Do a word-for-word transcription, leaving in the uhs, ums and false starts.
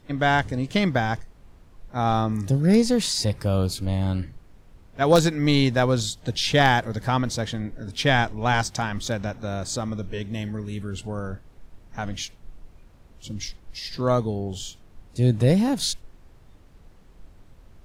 came back, and he came back. Um, the Rays are sickos, man. That wasn't me. That was the chat or the comment section. Or the chat last time said that the some of the big name relievers were having sh some sh struggles. Dude, they have.